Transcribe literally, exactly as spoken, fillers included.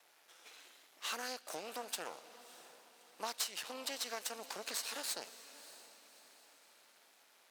하나의 공동체로 마치 형제지간처럼 그렇게 살았어요.